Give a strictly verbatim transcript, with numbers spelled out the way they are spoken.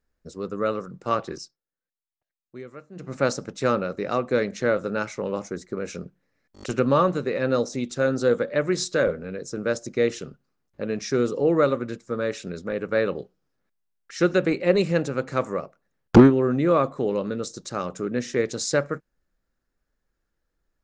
as were the relevant parties. We have written to Professor Pachana, the outgoing chair of the National Lotteries Commission, to demand that the N L C turns over every stone in its investigation and ensures all relevant information is made available. Should there be any hint of a cover-up, we will renew our call on Minister Tao to initiate a separate